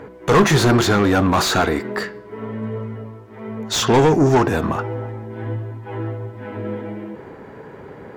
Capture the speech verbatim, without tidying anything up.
Proč zemřel Jan Masaryk? Slovo úvodem.